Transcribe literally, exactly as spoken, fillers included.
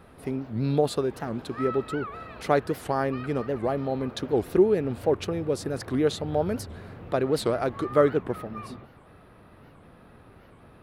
I think most of the time to be able to try to find, you know, the right moment to go through, and unfortunately it wasn't as clear some moments, but it was a, a good, very good performance.